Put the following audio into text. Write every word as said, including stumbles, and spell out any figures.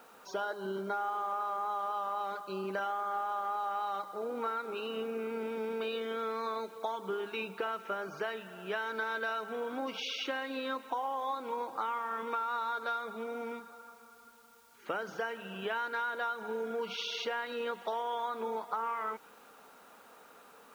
أرسلنا إلى أمم من قبلك فزين لهم الشيطان أعمالهم فزين لهم الشيطان أعمالهم